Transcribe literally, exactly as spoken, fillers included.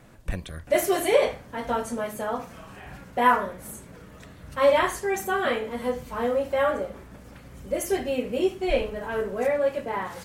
Pinter. This was it, I thought to myself. Balance. I had asked for a sign and had finally found it. This would be the thing that I would wear like a badge.